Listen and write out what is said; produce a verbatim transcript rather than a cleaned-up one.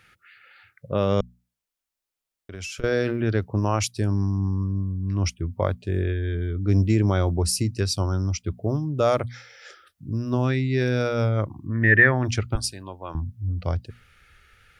greșeli, recunoaștem, nu știu, poate gândiri mai obosite sau mai nu știu cum, dar noi mereu încercăm să inovăm în toate.